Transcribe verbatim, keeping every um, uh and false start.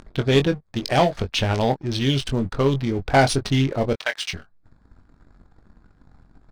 Activated, the alpha channel is used to encode the opacity of a texture.